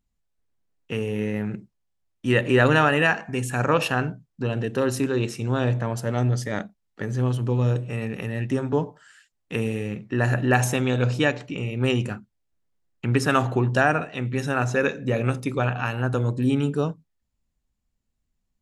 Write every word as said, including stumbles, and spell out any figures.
Eh, y, de y de alguna manera desarrollan durante todo el siglo diecinueve, estamos hablando, o sea, pensemos un poco en el, en el tiempo, eh, la, la semiología eh, médica. Empiezan a ocultar, empiezan a hacer diagnóstico a- anátomo clínico.